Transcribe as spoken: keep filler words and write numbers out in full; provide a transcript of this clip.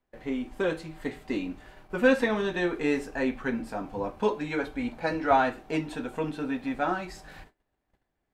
P thirty fifteen. The first thing I'm going to do is a print sample. I've put the U S B pen drive into the front of the device.